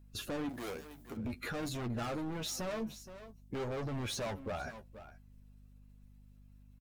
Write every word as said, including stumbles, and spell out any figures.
It's very good. But because you're doubting yourself, you're holding yourself back.